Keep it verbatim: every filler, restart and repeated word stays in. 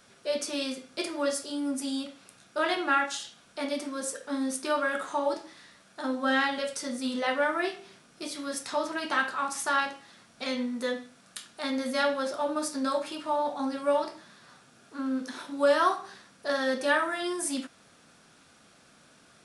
It is. It was in the early March, and it was uh, still very cold. Uh, when I left the library, it was totally dark outside, and uh, and there was almost no people on the road. Um, well, uh, during the